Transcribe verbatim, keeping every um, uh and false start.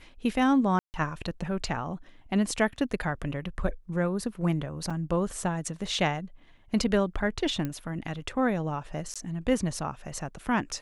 He found Lon Taft at the hotel and instructed the carpenter to put rows of windows on both sides of the shed and to build partitions for an editorial office and a business office at the front.